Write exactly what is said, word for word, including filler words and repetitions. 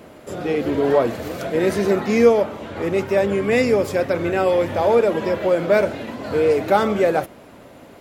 Del Uruguay. En ese sentido, en este año y medio se ha terminado esta obra que ustedes pueden ver, eh, cambia la